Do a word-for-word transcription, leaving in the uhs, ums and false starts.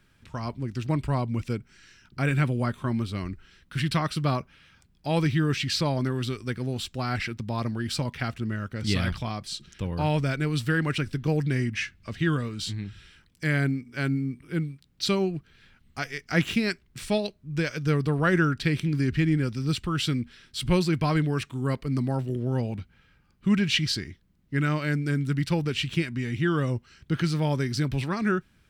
problem. Like there's one problem with it. I didn't have a Y chromosome because she talks about all the heroes she saw, and there was a, like a little splash at the bottom where you saw Captain America, yeah. Cyclops, Thor, all that, and it was very much like the golden age of heroes, mm-hmm. and and and so I I can't fault the, the the writer taking the opinion of that this person supposedly Bobby Morse grew up in the Marvel world. Who did she see? You know, and then to be told that she can't be a hero because of all the examples around her.